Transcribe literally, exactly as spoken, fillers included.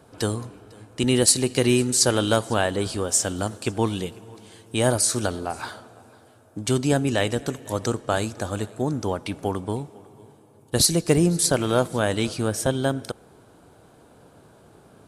তো তিনি রাসূল করিম সাল্লাল্লাহু আলাইহি ওয়াসাল্লামকে বললেন, ইয়া রাসূলুল্লাহ, যদি আমি লাইলাতুল কদর পাই তাহলে কোন দোয়াটি পড়ব? রাসূল করিম সাল্লাল্লাহু আলাইহি ওয়াসাল্লাম